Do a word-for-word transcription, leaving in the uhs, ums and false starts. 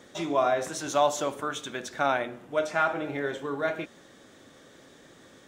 Technology-wise, this is also first of its kind. What's happening here is we're recognizing